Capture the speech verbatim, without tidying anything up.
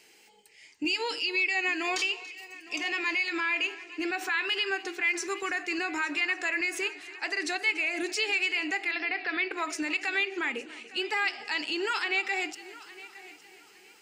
ನೀವು ಈ ವಿಡಿಯೋನ ನೋಡಿ ಇದನ್ನು ಮನೆಯಲ್ಲಿ ಮಾಡಿ ನಿಮ್ಮ ಫ್ಯಾಮಿಲಿ ಮತ್ತು ಫ್ರೆಂಡ್ಸ್ಗೂ ಕೂಡ ತಿನ್ನೋ ಭಾಗ್ಯನ ಕರುಣಿಸಿ. ಅದರ ಜೊತೆಗೆ ರುಚಿ ಹೇಗಿದೆ ಅಂತ ಕೆಳಗಡೆ ಕಮೆಂಟ್ ಬಾಕ್ಸ್ನಲ್ಲಿ ಕಮೆಂಟ್ ಮಾಡಿ. ಇಂತಹ ಇನ್ನೂ ಅನೇಕ ಹೆಚ್ಚು